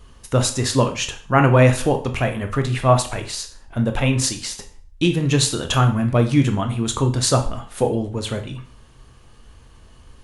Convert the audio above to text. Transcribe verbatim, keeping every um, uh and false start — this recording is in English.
thus dislodged, ran away athwart the plain at a pretty fast pace, and the pain ceased, even just at the time when by Eudemon he was called to supper, for all was ready.